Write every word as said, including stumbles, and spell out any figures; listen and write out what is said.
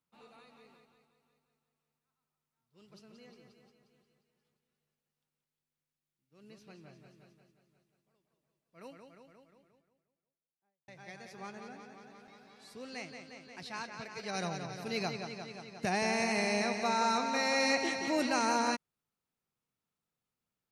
धुन पसंद नहीं आई, धुन नहीं समझ में पढ़ूं कहते सुभान अल्लाह। सुन लें, अशार पढ़ के जा रहा हूं, सुनिएगा। तैबा में बुला